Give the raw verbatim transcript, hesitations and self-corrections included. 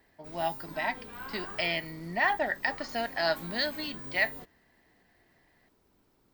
Welcome back to another episode of Movie Dip.